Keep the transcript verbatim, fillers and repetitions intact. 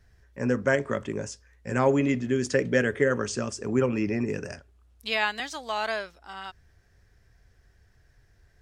and they're bankrupting us. And all we need to do is take better care of ourselves, and we don't need any of that. Yeah, and there's a lot of um,